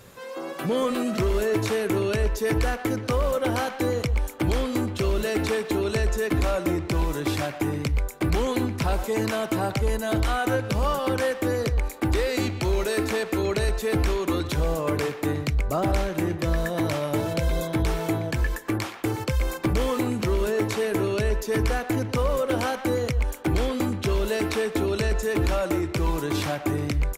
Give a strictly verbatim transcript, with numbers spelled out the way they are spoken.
মন রয়েছে রয়েছে দেখ তোর হাতে, মন চলেছে চলেছে খালি তোর সাথে। মন থাকে না থাকে না আর ঘরেতে, যেই পড়েছে পড়েছে তোর ঝড়েতে বারে বার। মন রয়েছে রয়েছে দেখ তোর হাতে, মন চলেছে চলেছে খালি তোর সাথে।